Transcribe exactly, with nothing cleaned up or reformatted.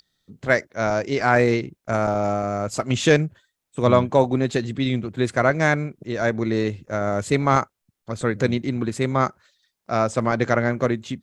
track uh, A I uh, submission. So kalau hmm. kau guna ChatGPT untuk tulis karangan, A I boleh uh, semak, oh, sorry turn it in boleh semak uh, sama ada karangan kau di